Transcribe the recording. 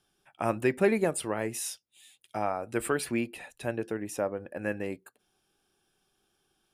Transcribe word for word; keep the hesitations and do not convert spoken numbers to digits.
Um, they played against Rice uh, the first week, ten to thirty-seven, and then they